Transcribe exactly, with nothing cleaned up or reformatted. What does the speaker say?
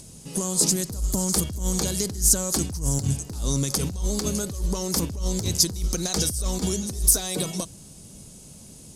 Grown straight up pound for pound, girl, you deserve the crown. I'll make you moan when we go round for round, get you deep in the zone with the tiger.